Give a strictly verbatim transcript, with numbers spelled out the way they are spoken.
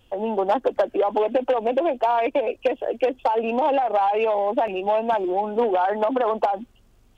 en ninguna expectativa, porque te prometo que cada vez que, que, que salimos de la radio o salimos en algún lugar nos preguntan,